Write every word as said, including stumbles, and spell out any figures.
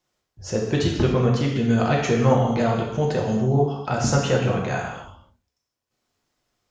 Cette petite locomotive demeure actuellement en gare de Pont-et-Rembourg à Saint-Pierre-du-Regard.